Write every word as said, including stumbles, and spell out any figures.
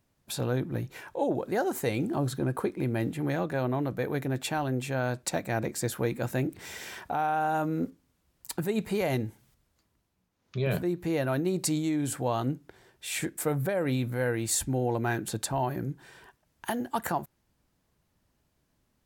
Absolutely. Oh, the other thing I was going to quickly mention, we are going on a bit, we're going to challenge uh, tech addicts this week, I think. Um, V P N. Yeah. V P N. I need to use one sh- for very, very small amounts of time, and I can't